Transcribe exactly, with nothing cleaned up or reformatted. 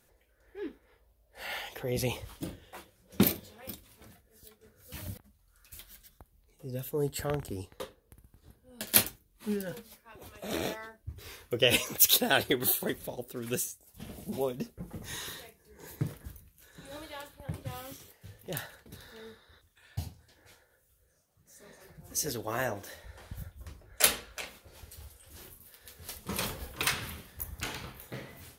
Hmm. Crazy. He's definitely chunky. Yeah. Okay, let's get out of here before I fall through this wood. Can you hold me down? Can you hold me down? Yeah. This is wild.